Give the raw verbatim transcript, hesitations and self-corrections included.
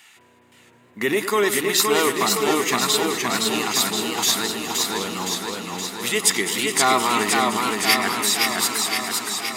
Kdykoliv myslel pan Boh na svou časní a svou poslední osvojenou, vždycky říkával, že